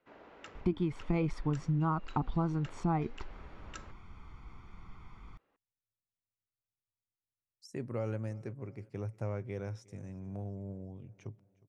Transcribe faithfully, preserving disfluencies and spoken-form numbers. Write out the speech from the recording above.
Dickie's face was not a pleasant sight. Sí, probablemente porque es que las tabaqueras tienen mucho